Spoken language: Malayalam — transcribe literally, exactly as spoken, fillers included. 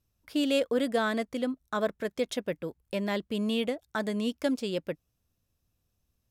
ഖിലെ ഒരു ഗാനത്തിലും അവർ പ്രത്യക്ഷപ്പെട്ടു, എന്നാൽ പിന്നീട് അത് നീക്കം ചെയ്യപ്പെട്ടു.